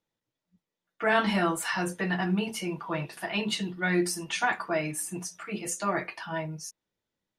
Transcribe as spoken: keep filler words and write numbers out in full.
Brown Hills has been a meeting point for ancient roads and trackways since prehistoric times.